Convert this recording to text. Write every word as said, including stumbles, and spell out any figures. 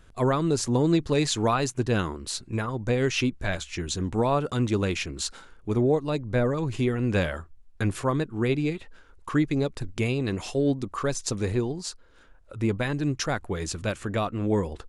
Around this lonely place rise the downs, now bare sheep pastures and broad undulations, with a wart-like barrow here and there, and from it radiate, creeping up to gain and hold the crests of the hills, the abandoned trackways of that forgotten world,